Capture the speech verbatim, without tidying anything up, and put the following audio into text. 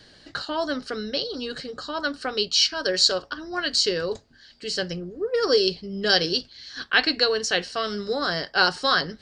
Call them from Maine, you can call them from each other. So if I wanted to do something really nutty, I could go inside Fun One, uh, Fun,